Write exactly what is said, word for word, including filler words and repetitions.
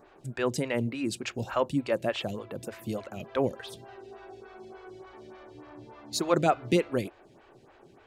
built-in N Ds, which will help you get that shallow depth of field outdoors. So what about bitrate?